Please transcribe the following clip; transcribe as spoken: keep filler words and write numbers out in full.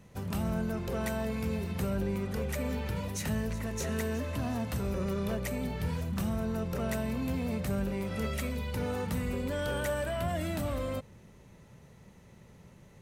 ভালো পাই গলি দেখি ছলকা ছলকা তো আঁখি ভালো পাই গলি দেখি তো বিনা